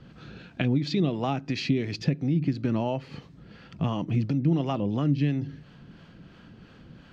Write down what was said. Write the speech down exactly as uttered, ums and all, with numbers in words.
And we've seen a lot this year. His technique has been off. Um, he's been doing a lot of lunging.